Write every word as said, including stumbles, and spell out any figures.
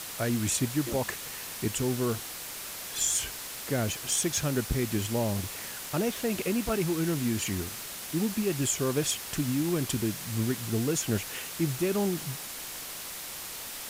I received your book. It's over, gosh, six hundred pages long. And I think anybody who interviews you, it would be a disservice to you and to the, the listeners if they don't